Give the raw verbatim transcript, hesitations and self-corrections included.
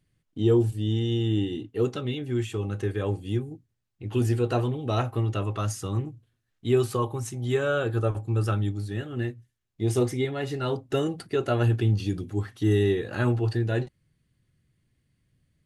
E eu vi. Eu também vi o show na T V ao vivo. Inclusive, eu tava num bar quando tava passando. E eu só conseguia. Que eu tava com meus amigos vendo, né? E eu só conseguia imaginar o tanto que eu tava arrependido, porque ah, é uma oportunidade